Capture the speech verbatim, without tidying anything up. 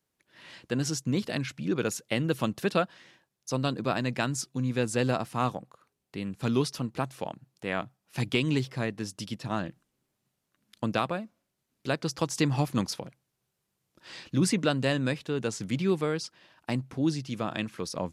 Denn es ist nicht ein Spiel über das Ende von Twitter, sondern über eine ganz universelle Erfahrung, den Verlust von Plattformen, der Vergänglichkeit des Digitalen. Und dabei bleibt es trotzdem hoffnungsvoll. Lucy Blundell möchte, dass Videoverse ein positiver Einfluss auf